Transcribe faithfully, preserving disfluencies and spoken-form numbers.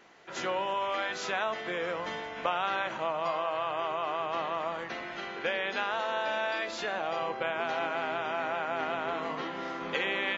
Joy shall fill my heart, then I shall bow.